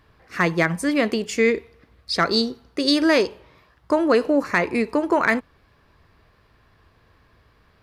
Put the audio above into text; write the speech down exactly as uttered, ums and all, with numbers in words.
海洋资源地区。小一，第一类，供维护海域公共安